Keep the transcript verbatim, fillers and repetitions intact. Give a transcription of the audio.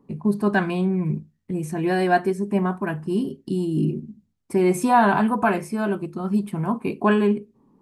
eh, justo también eh, salió a debate ese tema por aquí y se decía algo parecido a lo que tú has dicho, ¿no? Que cuál es-